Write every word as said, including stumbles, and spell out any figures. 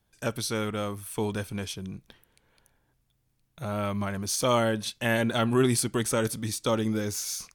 episode of Full Definition. Uh, my name is Sarge, and I'm really super excited to be starting this